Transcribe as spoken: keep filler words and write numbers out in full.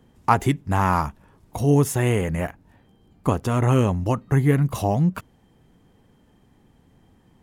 อาทิตย์หน้าโคเซ่เนี่ยก็จะเริ่มบทเรียนของ